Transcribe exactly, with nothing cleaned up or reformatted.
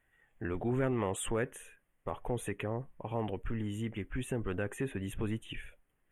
Le Gouvernement souhaite, par conséquent, rendre plus lisible et plus simple d'accès ce dispositif.